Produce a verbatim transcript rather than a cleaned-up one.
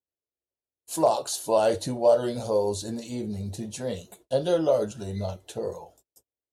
Flocks fly to watering holes in the evening to drink, and are largely nocturnal.